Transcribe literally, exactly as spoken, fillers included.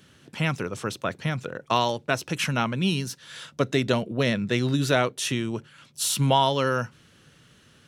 Panther, the first Black Panther, all Best Picture nominees, but they don't win. They lose out to smaller